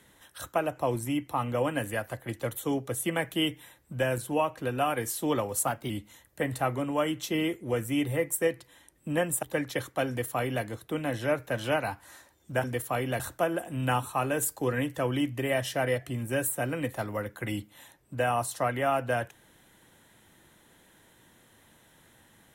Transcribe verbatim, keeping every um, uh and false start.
خپل پوځي پانګونه زیاته کړي ترڅو په سیمه کې د ځواک له لارې سوله وساتي. پینټاګون وایي چې وزیر هیګزټ نن سپارل چې خپل دفاعي لګښتونه ژر تر ژره د دفاعي لګښت خپل ناخالص کورنی تولید درې اعشاریه پنځه سلنې ته لوړ کړي. د استرالیا د